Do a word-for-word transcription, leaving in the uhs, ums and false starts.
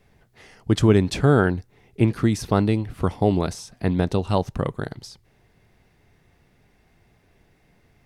which would in turn increase funding for homeless and mental health programs.